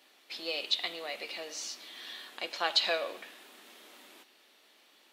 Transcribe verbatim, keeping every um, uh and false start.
pH anyway, because I plateaued.